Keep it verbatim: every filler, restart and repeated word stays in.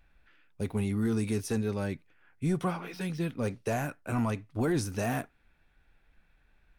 Like when he really gets into like, you probably think that like that. And I'm like, where's that?